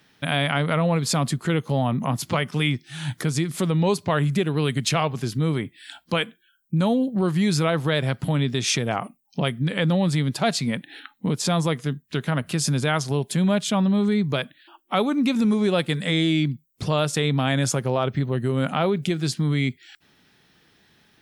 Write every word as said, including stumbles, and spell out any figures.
I, I don't want to sound too critical on, on Spike Lee because for the most part, he did a really good job with this movie. But no reviews that I've read have pointed this shit out. Like, and no one's even touching it. Well, it sounds like they're, they're kind of kissing his ass a little too much on the movie, but I wouldn't give the movie like an A plus, A minus, like a lot of people are going. I would give this movie